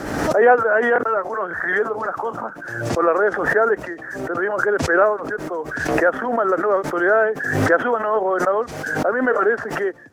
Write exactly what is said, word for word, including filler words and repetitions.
Hay, hay algunos escribiendo algunas cosas por las redes sociales que tendríamos que haber esperado, ¿no es cierto?, que asuman las nuevas autoridades, que asuman el nuevo gobernador. A mí me parece que